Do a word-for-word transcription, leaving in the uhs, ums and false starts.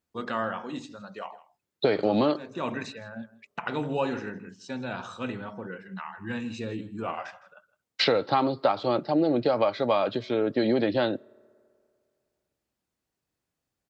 鹅肝儿，然后一起在那钓。对，我们在钓之前打个窝，就是先在河里面或者是哪儿扔一些鱼饵什么的。是，他们打算他们那种钓法是吧？就是就有点像